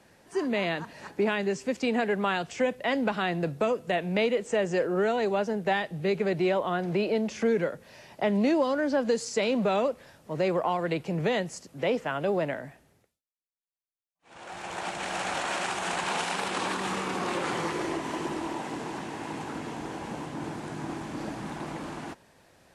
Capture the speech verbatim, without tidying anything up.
The man behind this fifteen hundred mile trip and behind the boat that made it says it really wasn't that big of a deal on the Intruder. And new owners of the same boat, well, they were already convinced they found a winner.